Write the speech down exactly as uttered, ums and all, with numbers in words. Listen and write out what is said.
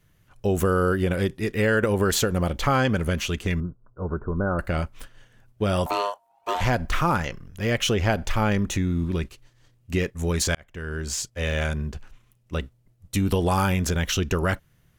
over, you know, it, it aired over a certain amount of time and eventually came over to America. Well, they had time. They actually had time to like get voice actors and like do the lines and actually direct